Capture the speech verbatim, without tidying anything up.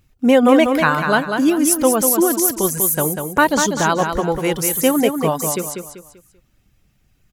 Meu nome é Carla e eu estou à sua disposição para ajudá-lo a promover o seu negócio.